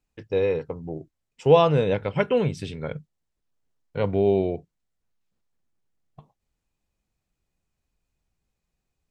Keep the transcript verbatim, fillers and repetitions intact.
때 약간 뭐 좋아하는 약간 활동이 있으신가요? 그러니까 뭐